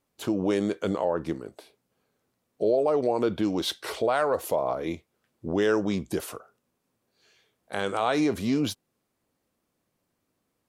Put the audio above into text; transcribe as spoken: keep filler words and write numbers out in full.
to win an argument. All I want to do is clarify where we differ. And I have used